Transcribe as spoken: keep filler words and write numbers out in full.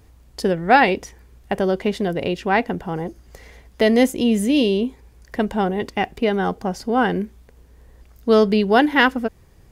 to the right at the location of the H Y component, then this E Z component at P M L plus one will be one half of a